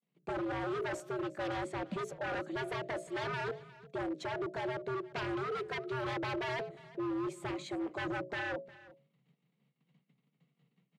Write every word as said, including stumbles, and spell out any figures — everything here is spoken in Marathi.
पर्यायी वस्तू विकण्यासाठीच ओळखले जात असल्याने त्यांच्या दुकानातून पाणी विकत घेण्याबाबत मी साशंक होतो.